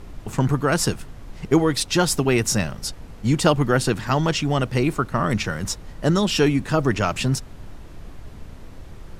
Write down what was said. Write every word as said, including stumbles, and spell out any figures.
from Progressive. It works just the way it sounds. You tell Progressive how much you want to pay for car insurance, and they'll show you coverage options